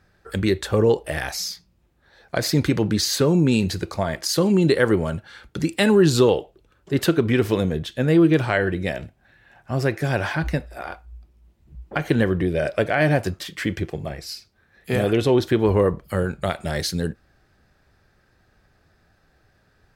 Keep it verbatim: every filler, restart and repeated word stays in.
and be a total ass. I've seen people be so mean to the client, so mean to everyone, but the end result, they took a beautiful image and they would get hired again. I was like, God, how can I, I could never do that. Like, I'd have to t- treat people nice. Yeah. You know, there's always people who are, are not nice, and they're